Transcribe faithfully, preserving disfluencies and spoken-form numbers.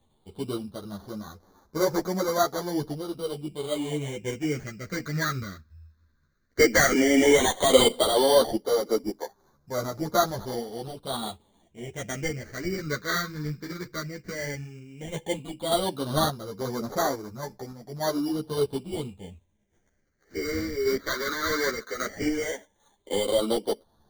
de fútbol internacional. Profe, ¿cómo le va a Carlos Bustamante, todo el equipo de Radio uno Deportivo de Santa Fe? ¿Cómo anda? ¿Qué tal? Muy, muy buenas tardes para vos y todo tu equipo. Bueno, aquí estamos en esta, en esta pandemia, saliendo acá en el interior está mucho menos complicado que en Holanda, lo que es Buenos Aires, ¿no? ¿Cómo, cómo ha vivido todo este tiempo? Sí, está de nuevo desconocido, eh, realmente